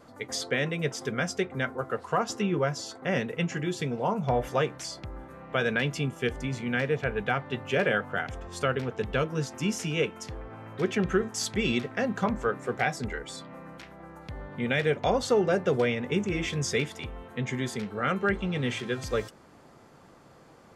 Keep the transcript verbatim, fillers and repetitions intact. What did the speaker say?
expanding its domestic network across the U S and introducing long-haul flights. By the nineteen fifties, United had adopted jet aircraft, starting with the Douglas D C eight, which improved speed and comfort for passengers. United also led the way in aviation safety, introducing groundbreaking initiatives like